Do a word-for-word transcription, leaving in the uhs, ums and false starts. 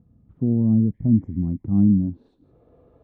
For I repent of my kindness,